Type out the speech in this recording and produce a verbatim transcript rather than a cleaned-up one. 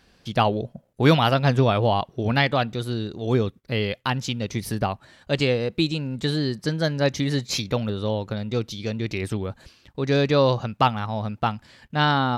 击到我，我又马上看出来的话，我那一段就是我有诶、欸、安心的去吃到，而且毕竟就是真正在趋势启动的时候，可能就几根就结束了，我觉得就很棒啦，吼，很棒。那